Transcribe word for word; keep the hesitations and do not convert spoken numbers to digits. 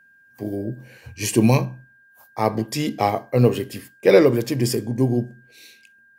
pour justement aboutir à un objectif. Quel est l'objectif de ces deux groupes?